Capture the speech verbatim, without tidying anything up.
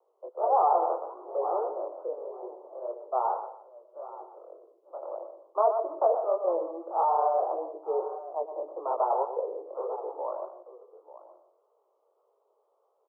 Well, I'm living in a box, my two personal things are I need to get back into my Bible studies a little bit more.